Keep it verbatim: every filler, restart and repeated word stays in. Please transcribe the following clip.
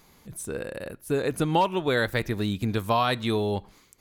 It's a, it's a, it's a model where effectively you can divide your